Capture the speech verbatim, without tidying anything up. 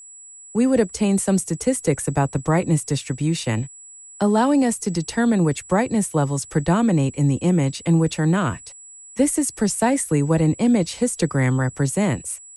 We would obtain some statistics about the brightness distribution, allowing us to determine which brightness levels predominate in the image and which are not. This is precisely what an image histogram represents.